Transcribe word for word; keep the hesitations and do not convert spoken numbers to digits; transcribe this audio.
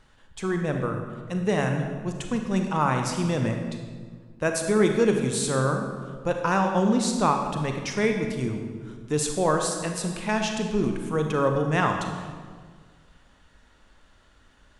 to remember, and then, with twinkling eyes, he mimicked, "That's very good of you, sir, but I'll only stop to make a trade with you. This horse and some cash to boot for a durable mount."